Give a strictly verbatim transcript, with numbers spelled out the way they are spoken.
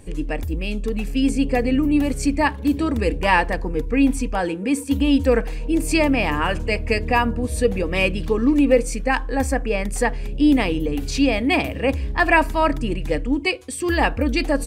Il Dipartimento di Fisica dell'Università di Tor Vergata come Principal Investigator insieme a Altec, Campus Biomedico, l'Università La Sapienza, I N A I L e C N R avrà forti ricadute sulla progettazione